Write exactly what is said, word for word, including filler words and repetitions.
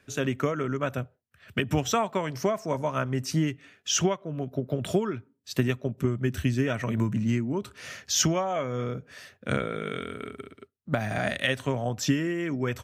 à l'école le matin. Mais pour ça, encore une fois, il faut avoir un métier soit qu'on, qu'on contrôle, c'est-à-dire qu'on peut maîtriser, agent immobilier ou autre, soit euh, euh, bah, être rentier ou être